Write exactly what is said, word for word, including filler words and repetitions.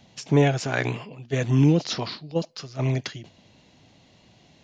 ist Meeresalgen und werden nur zur Schur zusammengetrieben.